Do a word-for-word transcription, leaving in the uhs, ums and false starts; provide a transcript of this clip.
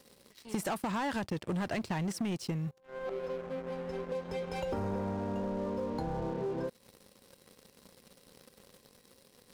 Sie ist auch verheiratet und hat ein kleines Mädchen.